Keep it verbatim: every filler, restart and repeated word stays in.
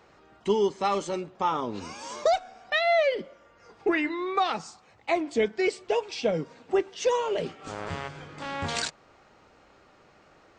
Two thousand pounds. We must enter this dog show with Charlie.